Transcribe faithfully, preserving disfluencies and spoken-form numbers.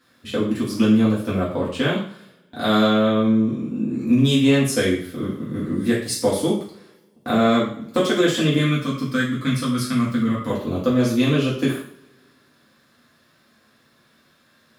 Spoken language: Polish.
musiały być uwzględnione w tym raporcie. Mniej więcej w, w jaki sposób. To, czego jeszcze nie wiemy, to tutaj jakby końcowy schemat tego raportu. Natomiast wiemy, że tych